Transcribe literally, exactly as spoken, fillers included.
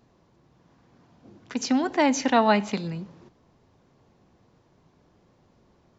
Почему ты очаровательный?